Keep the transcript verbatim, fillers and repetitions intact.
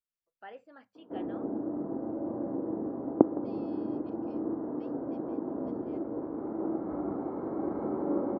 Parece más chica, ¿no? Sí, es que veinte metros tendrían.